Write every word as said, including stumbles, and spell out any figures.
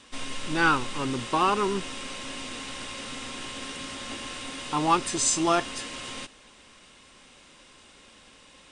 Now on the bottom, I want to select